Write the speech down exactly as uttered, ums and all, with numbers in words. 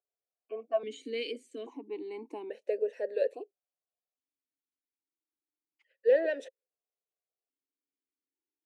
انت مش لاقي الصاحب اللي انت محتاجه لحد دلوقتي؟ لا لا لا، مش